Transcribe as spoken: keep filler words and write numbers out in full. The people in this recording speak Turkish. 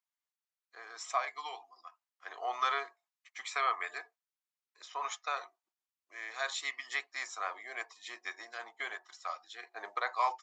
e, saygılı olmalı. Hani onları küçümsememeli. E, sonuçta e, her şeyi bilecek değilsin abi. Yönetici dediğin hani yönetir sadece. Hani bırak alt